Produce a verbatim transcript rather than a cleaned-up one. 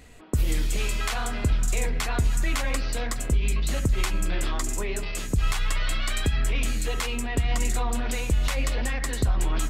Here he comes, here comes Speed Racer. He's a demon on wheels. He's a demon and he's gonna be chasing after someone.